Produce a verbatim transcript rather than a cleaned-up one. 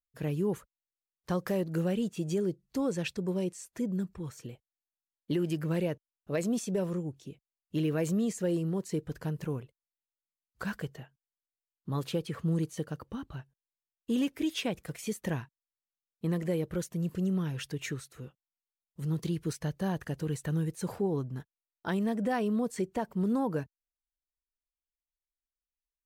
краев, толкают говорить и делать то, за что бывает стыдно после. Люди говорят: возьми себя в руки или возьми свои эмоции под контроль. Как это? Молчать и хмуриться, как папа? Или кричать, как сестра? Иногда я просто не понимаю, что чувствую. Внутри пустота, от которой становится холодно. А иногда эмоций так много.